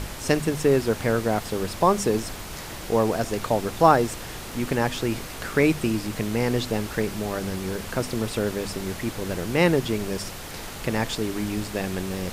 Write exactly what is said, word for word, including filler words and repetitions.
sentences or paragraphs or responses, or as they call replies, you can actually create these, you can manage them, create more, and then your customer service and your people that are managing this can actually reuse them, and uh,